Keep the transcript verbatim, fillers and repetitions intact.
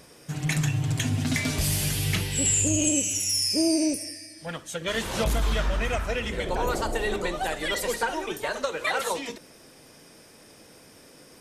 Bueno, señores, yo me voy a poner a hacer el inventario. ¿Cómo vas a hacer el inventario? Nos están humillando, ¿verdad? Sí.